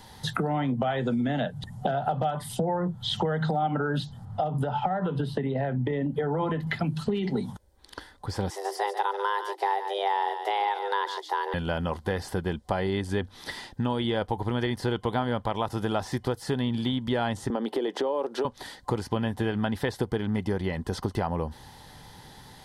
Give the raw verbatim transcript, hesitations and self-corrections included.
It's growing by the minute. Uh, about four square kilometers of the heart of the city have been eroded completely. Questa è la situazione drammatica di Derna, città nel nord-est del paese. Noi eh, poco prima dell'inizio del programma abbiamo parlato della situazione in Libia insieme a Michele Giorgio, corrispondente del Manifesto per il Medio Oriente. Ascoltiamolo.